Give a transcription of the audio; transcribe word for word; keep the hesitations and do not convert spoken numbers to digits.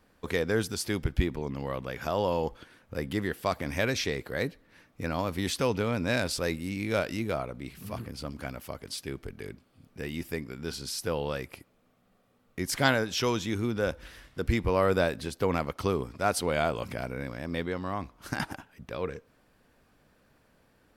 Okay, there's the stupid people in the world. Like, hello, like give your fucking head a shake, right? You know, if you're still doing this, like you got you got to be fucking some kind of fucking stupid, dude. That you think that this is still like, it's kind of shows you who the the people are that just don't have a clue. That's the way I look at it, anyway. And maybe I'm wrong. I doubt it.